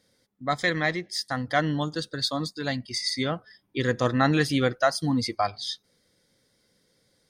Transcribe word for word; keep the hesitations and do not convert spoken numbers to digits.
Va fer mèrits tancant moltes presons de la Inquisició i retornant les llibertats municipals.